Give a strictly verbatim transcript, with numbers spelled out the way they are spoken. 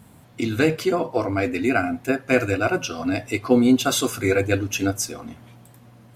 Il vecchio, ormai delirante, perde la ragione e comincia a soffrire di allucinazioni.